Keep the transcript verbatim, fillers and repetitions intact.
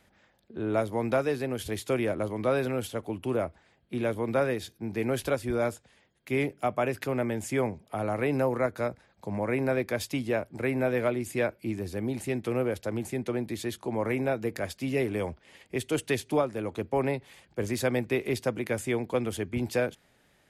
las bondades de nuestra historia, las bondades de nuestra cultura y las bondades de nuestra ciudad, que aparezca una mención a la reina Urraca como reina de Castilla, reina de Galicia y desde mil ciento nueve hasta mil ciento veintiséis como reina de Castilla y León. Esto es textual de lo que pone precisamente esta aplicación cuando se pincha